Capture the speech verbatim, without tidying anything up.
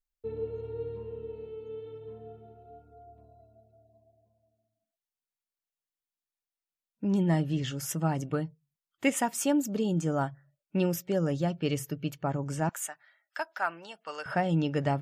Ненавижу свадьбы. Ты совсем сбрендила? Не успела я переступить порог ЗАГСа, как ко мне, полыхая негодованием,